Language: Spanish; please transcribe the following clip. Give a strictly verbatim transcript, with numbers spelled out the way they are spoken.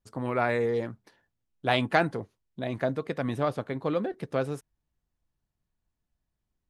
como la de, la de Encanto, la de Encanto que también se basó acá en Colombia, que todas esas